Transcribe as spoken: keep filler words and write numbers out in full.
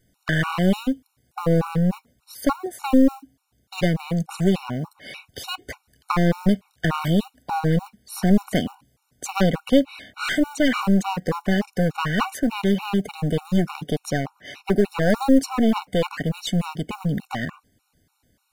I own something 라는 구에요. keep on, I own something. 제가 이렇게 한자 한자 또다 또다 소개를 해드린 데 이유가 있겠죠. 그리고 저 성찰할 때 발음 중요하기 때문입니다.